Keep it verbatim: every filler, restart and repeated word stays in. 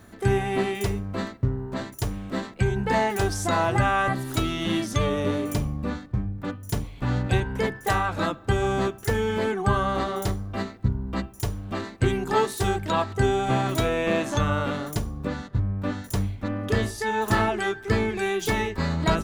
une belle salade frisée. Et plus tard, un peu plus loin, une grosse grappe de raisin. Qui sera le plus léger?